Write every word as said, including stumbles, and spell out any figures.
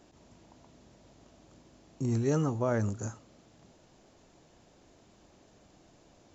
елена ваенга